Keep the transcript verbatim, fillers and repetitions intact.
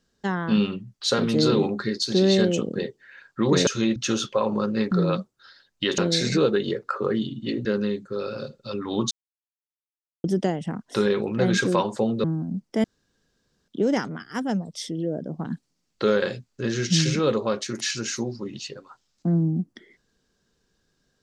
啊，嗯，三明治我们可以自己先准对备。如果想对，吹，就是把我们那个嗯，也想吃对，热的也可以，也的那个呃炉子，胡子带上，对，我们那个是但是防风的。嗯，但有点麻烦吧，吃热的话，对，那是吃嗯热的话就吃的舒服一些嘛。嗯。